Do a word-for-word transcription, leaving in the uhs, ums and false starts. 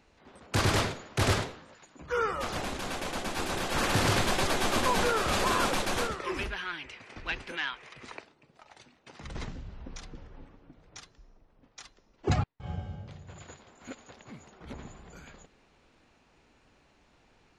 Way behind. Wipe them out.